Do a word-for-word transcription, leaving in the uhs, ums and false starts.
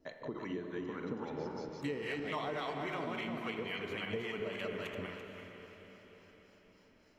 quickly at the you know, temporal. Yeah, yeah, no, I, I, we don't want to equate the other thing. They would like up like